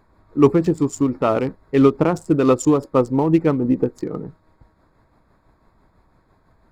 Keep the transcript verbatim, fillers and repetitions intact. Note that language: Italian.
Lo fece sussultare e lo trasse dalla sua spasmodica meditazione.